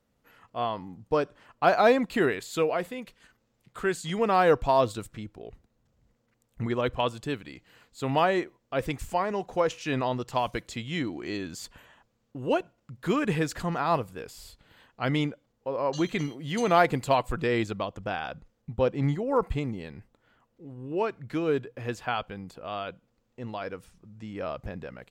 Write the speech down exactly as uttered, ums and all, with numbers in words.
Um, but I, I am curious. So I think, Chris, you and I are positive people. We like positivity. So my, I think, final question on the topic to you is, what good has come out of this? I mean, uh, we can, you and I can talk for days about the bad, but in your opinion, what good has happened uh, in light of the uh, pandemic?